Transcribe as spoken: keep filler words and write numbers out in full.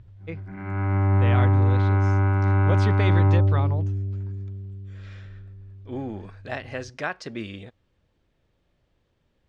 They are delicious. What's your favorite dip, Ronald? Ooh, that has got to be